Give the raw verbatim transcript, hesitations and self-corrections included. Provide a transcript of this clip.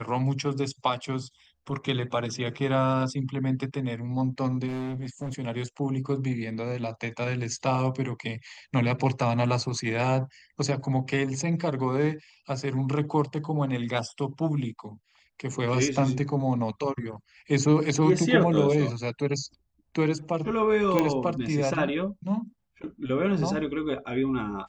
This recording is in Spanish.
cerró muchos despachos porque le parecía que era simplemente tener un montón de funcionarios públicos viviendo de la teta del Estado, pero que no le aportaban a la sociedad. O sea, como que él se encargó de hacer un recorte como en el gasto público, que fue Sí, sí, bastante sí. como notorio. Eso, Y eso es ¿tú cómo cierto lo ves? O eso. sea, tú eres, tú eres par- Yo lo tú eres veo partidario, necesario. ¿no? Yo lo veo ¿No? necesario, creo que había una,